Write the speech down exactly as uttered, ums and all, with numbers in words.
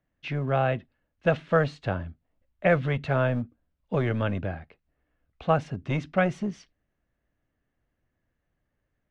you ride the first time, every time, or your money back. Plus, at these prices,